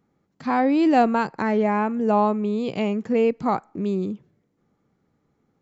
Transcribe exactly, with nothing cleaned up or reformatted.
Kari Lemak Ayam Lor Mee and Clay Pot Mee